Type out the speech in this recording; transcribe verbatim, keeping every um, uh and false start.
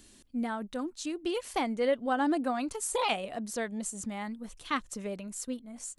"Now don't you be offended at what I'm a-going to say," observed Missus Mann, with captivating sweetness.